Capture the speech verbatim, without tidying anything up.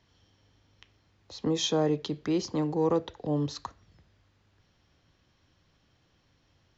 смешарики песня город омск